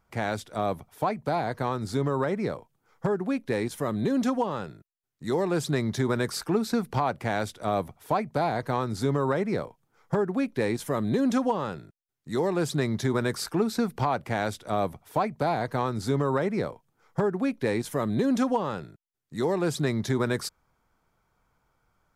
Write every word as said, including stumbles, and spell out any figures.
Cast of Fight Back on Zoomer Radio. Heard weekdays from noon to one. You're listening to an exclusive podcast of Fight Back on Zoomer Radio. Heard weekdays from noon to one. You're listening to an exclusive podcast of Fight Back on Zoomer Radio. Heard weekdays from noon to one. You're listening to an ex-